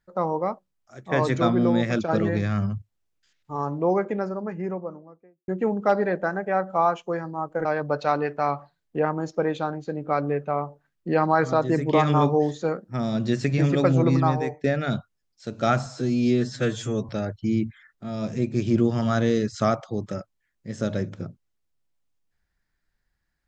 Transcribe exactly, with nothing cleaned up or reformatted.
का होगा। अच्छे और अच्छे जो भी कामों में लोगों को हेल्प चाहिए, करोगे, हाँ। हाँ लोगों की नजरों में हीरो बनूंगा कि, क्योंकि उनका भी रहता है ना कि यार काश कोई हम आकर या बचा लेता, या हमें इस परेशानी से निकाल लेता, या हमारे हाँ साथ ये जैसे कि बुरा हम ना लोग, हो, उससे हाँ जैसे कि हम किसी लोग पर जुल्म मूवीज ना में हो। देखते हैं ना, स- काश ये सच होता कि अ, एक हीरो हमारे साथ होता, ऐसा टाइप का।